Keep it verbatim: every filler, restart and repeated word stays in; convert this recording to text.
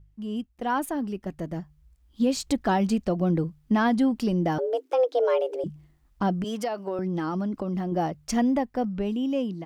ಗಿ ತ್ರಾಸಾಗ್ಲಿಕತ್ತದ. ಎಷ್ಟ್ ಕಾಳ್ಜಿ ತೊಗೊಂಡು ನಾಜೂಕ್ಲಿಂದ ಬಿತ್ತಣಿಕೆ ಮಾಡಿದ್ವಿ, ಆ ಬೀಜಾಗೊಳ್ ನಾವನ್ಕೊಂಡ್ಹಂಗ ಛಂದಕ್ಕ ಬೆಳೀಲೇ ಇಲ್ಲ.